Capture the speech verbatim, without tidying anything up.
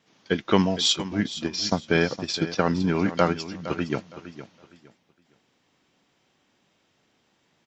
Elle commence rue des Saints-Pères et se termine rue Aristide-Briand.